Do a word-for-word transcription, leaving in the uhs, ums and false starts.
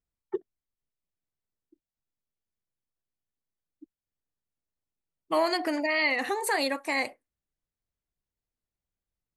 너는 근데 항상 이렇게